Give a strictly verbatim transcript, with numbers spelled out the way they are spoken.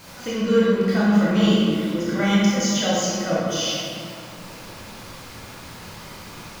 Nothing good would come for me with Grant as Chelsea coach.